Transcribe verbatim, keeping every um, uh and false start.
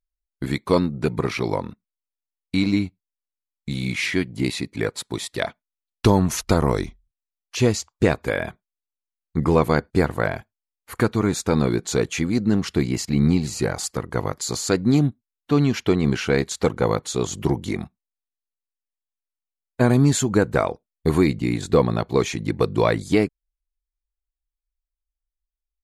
Виконт де Брожелон. Или еще десять лет спустя. Том второй. Часть пятая. Глава первая, в которой становится очевидным, что если нельзя сторговаться с одним, то ничто не мешает сторговаться с другим. Арамис угадал, выйдя из дома на площади Бадуайе,